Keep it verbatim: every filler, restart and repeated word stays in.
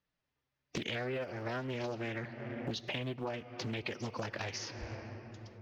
The area around the elevator was painted white to make it look like ice.